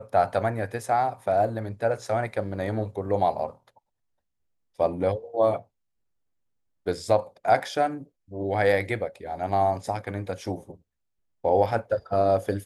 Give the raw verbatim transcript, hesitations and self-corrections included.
بتاع تمانية تسعة في اقل من ثلاث ثواني كان منيمهم كلهم على الارض. فاللي هو بالظبط اكشن وهيعجبك، يعني انا انصحك ان انت تشوفه. فهو حتى آه، في